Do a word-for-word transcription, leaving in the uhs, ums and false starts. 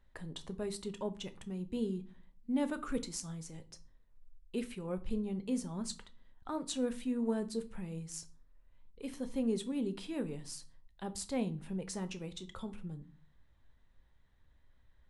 the boasted object may be, never criticize it. If your opinion is asked, answer a few words of praise. If the thing is really curious, abstain from exaggerated compliment.